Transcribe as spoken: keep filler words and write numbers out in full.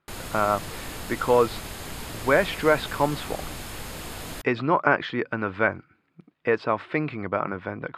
uh, because where stress comes from is not actually an event. It's our thinking about an event that